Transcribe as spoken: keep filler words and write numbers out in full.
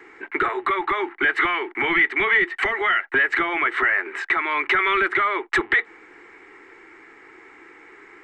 Go, go, go. Let's go. Move it, move it. Forward. Let's go, my friends. Come on, come on, let's go. To big...